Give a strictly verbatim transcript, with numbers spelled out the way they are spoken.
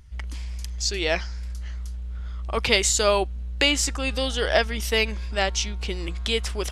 So yeah. Okay, so basically those are everything that you can get with